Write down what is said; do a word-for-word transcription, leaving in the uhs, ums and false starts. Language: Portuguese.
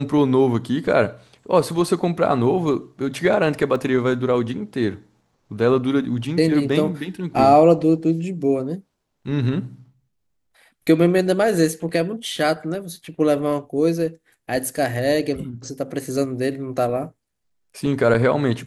comprou novo aqui, cara. Ó, se você comprar novo, eu te garanto que a bateria vai durar o dia inteiro. O dela dura o dia inteiro Entendi. bem, Então, bem a tranquilo. aula dura tudo de boa, né? Uhum. Porque o meu medo é mais esse, porque é muito chato, né? Você, tipo, levar uma coisa, aí descarrega, você tá precisando dele, não tá lá. Sim, cara, realmente.